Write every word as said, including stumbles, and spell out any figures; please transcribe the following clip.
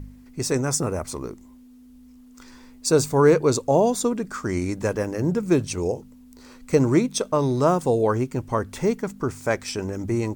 He's saying that's not absolute. He says, for it was also decreed that an individual can reach a level where he can partake of perfection and be